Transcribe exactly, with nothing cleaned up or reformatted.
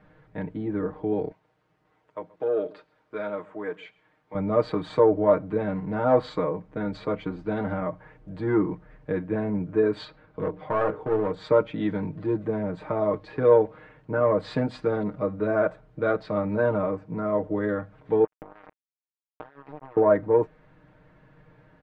in either hull. A bolt, then, of which, when thus of so what then, now so, then such as then how, do, and then this of a part whole of such even, did then as how, till, now a since then of that, that's on then of, now where, both like both